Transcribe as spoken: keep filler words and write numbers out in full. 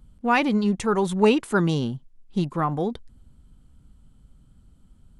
"Why didn't you turtles wait for me?" he grumbled.